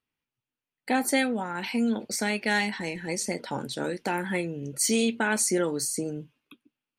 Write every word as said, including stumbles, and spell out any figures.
家姐話興隆西街係喺石塘咀，但係唔知巴士路線